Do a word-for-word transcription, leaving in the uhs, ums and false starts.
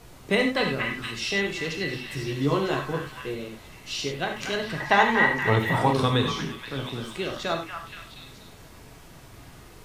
פנטגון זה שם שיש לי איזה טריליון להקות שרק חלק קטן מהם. או לפחות חמש. אנחנו נזכיר עכשיו.